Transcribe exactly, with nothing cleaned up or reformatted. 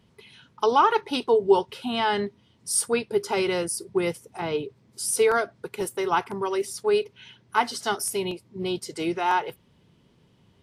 A lot of people will can sweet potatoes with a syrup because they like them really sweet. I just don't see any need to do that. If